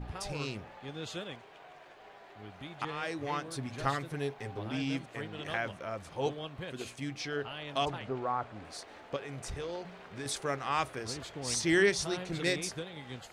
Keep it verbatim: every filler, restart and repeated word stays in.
team in this inning. With B J I want Hayward, to be Justin, confident and believe and have, have hope for the future of tight. the Rockies. But until this front office seriously commits